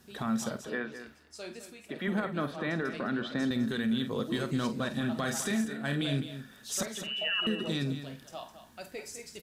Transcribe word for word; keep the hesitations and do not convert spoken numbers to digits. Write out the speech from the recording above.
concept is, if you have no standard for understanding good and evil, if you have no, and by standard I mean such in